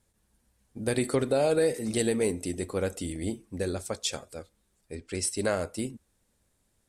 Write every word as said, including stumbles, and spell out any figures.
Da ricordare gli elementi decorativi della facciata, ripristinati